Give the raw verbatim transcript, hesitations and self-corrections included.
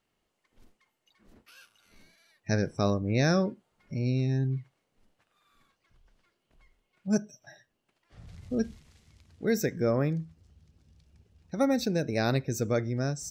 Have it follow me out, and... What? The... What? Where's it going? Have I mentioned that the Onyx is a buggy mess?